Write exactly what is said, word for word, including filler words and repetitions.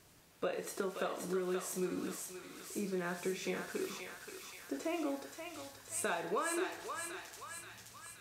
but it still felt it still really felt smooth, really smooth, even after shampoo. Detangled. Detangled. Side one. Side one.